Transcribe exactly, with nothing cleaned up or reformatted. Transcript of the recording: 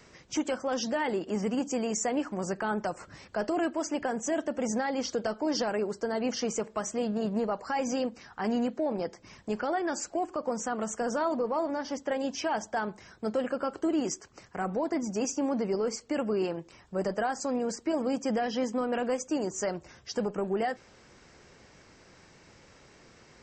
чуть охлаждали и зрителей, и самих музыкантов, которые после концерта признались, что такой жары, установившейся в последние дни в Абхазии, они не помнят. Николай Носков, как он сам рассказал, бывал в нашей стране часто, но только как турист. Работать здесь ему довелось впервые. В этот раз он не успел выйти даже из номера гостиницы, чтобы прогуляться.